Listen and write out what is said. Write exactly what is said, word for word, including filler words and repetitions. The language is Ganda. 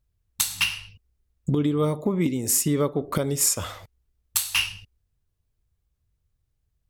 Buli lwakubiri nsiiba ku kkanisa.